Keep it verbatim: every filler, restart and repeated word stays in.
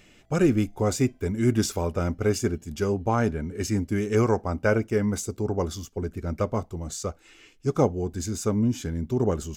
Pari viikkoa sitten Yhdysvaltain presidentti Joe Biden esiintyi Euroopan tärkeimmässä turvallisuuspolitiikan tapahtumassa, jokavuotisessa Münchenin turvallisuus